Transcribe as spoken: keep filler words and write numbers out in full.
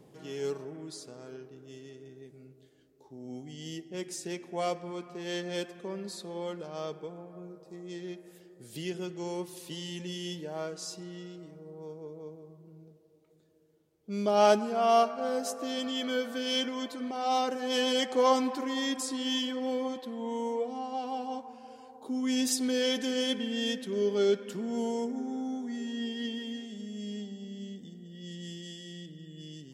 Jerusalem, cui exequabote et consolabote Virgo filia Sion. Magna est enim velut mare contritio tua, quis me debitur tui.